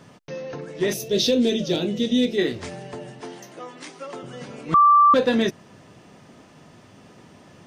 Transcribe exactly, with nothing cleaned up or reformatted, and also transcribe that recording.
ये स्पेशल मेरी जान के लिए के